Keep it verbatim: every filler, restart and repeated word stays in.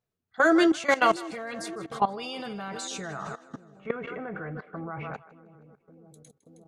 Herman Chernoff's parents were Pauline and Max Chernoff, Jewish immigrants from Russia.